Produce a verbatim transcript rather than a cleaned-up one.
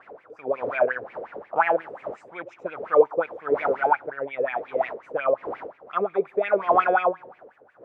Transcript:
So we will switch to the Pro Quick for that yet. So I'm a big fan of my one.